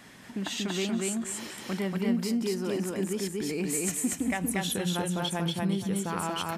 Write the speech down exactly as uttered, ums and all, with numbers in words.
schwingst und der Wind, und der Wind dir so ins Gesicht bläst. Ganz, ganz schön war es wahrscheinlich nicht. Es sah